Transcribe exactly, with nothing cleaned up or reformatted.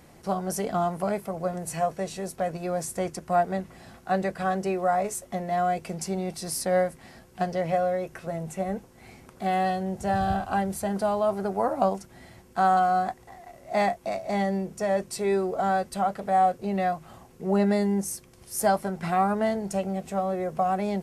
Diplomacy Envoy for Women's Health Issues by the U S State Department under Condi Rice, and now I continue to serve under Hillary Clinton. And uh, I'm sent all over the world uh, and uh, to uh, talk about, you know, women's self-empowerment and taking control of your body and